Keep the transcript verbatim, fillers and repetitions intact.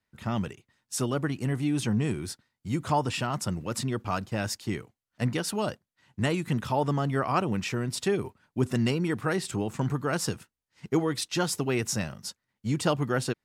comedy, celebrity interviews, or news, you call the shots on what's in your podcast queue. And guess what? Now you can call them on your auto insurance too, with the Name Your Price tool from Progressive. It works just the way it sounds. You tell Progressive